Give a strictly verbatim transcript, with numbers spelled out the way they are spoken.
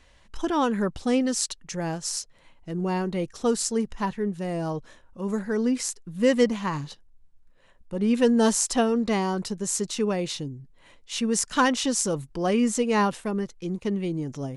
put on her plainest dress, and wound a closely patterned veil over her least vivid hat. But even thus toned down to the situation, she was conscious of blazing out from it inconveniently.